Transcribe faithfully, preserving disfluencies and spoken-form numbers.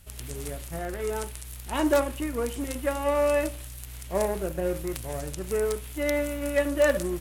be a carrion, and don't you wish me joy? Oh, the baby boy's a beauty, and isn't